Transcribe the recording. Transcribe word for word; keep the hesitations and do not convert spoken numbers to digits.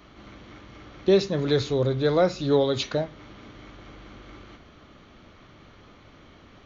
Песня «В лесу родилась елочка».